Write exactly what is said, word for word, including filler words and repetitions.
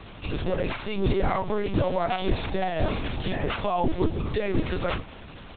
Cause when they see me, they already know I get stabbed. Keep it following with me daily, cause I